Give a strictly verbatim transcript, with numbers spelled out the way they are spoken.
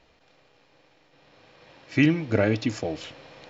фильм гравити фолз